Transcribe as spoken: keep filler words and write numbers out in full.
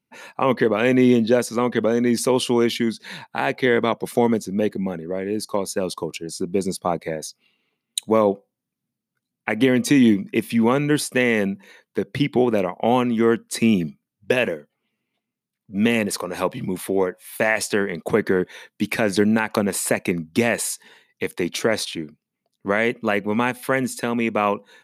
I don't care about any injustice. I don't care about any social issues. I care about performance and making money, right? It is called Sales Culture. It's a business podcast. Well, I guarantee you, if you understand the people that are on your team better, man, it's going to help you move forward faster and quicker because they're not going to second guess if they trust you, right? Like when my friends tell me about